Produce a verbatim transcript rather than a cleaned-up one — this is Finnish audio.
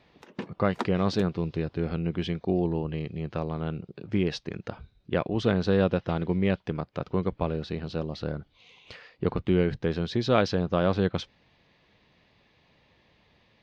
kaikkeen asiantuntijatyöhön nykyisin kuuluu, niin, niin tällainen viestintä. Ja usein se jätetään niin kuin miettimättä, että kuinka paljon siihen sellaiseen joko työyhteisön sisäiseen tai asiakas